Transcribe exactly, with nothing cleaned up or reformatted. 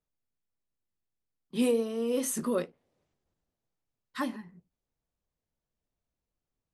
へえ、すごい。はいはい。